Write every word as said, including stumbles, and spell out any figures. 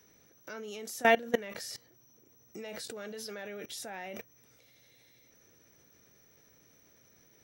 on the inside of the next next one, doesn't matter which side.